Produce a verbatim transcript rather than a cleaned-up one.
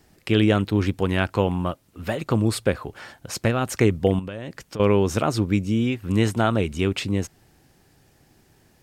Kilian túži po nejakom veľkom úspechu, speváckej bombe, ktorú zrazu vidí v neznámej dievčine.